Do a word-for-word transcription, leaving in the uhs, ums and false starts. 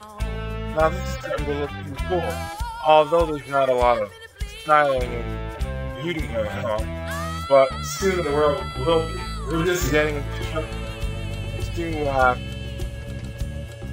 Now this is going to go looking cool. Although there's not a lot of styling and beauty going on, but soon the world will be. We're just getting into to uh,